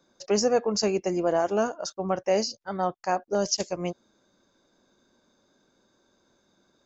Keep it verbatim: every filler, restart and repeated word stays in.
Després d'haver aconseguit alliberar-la, es converteix en el cap de l'aixecament.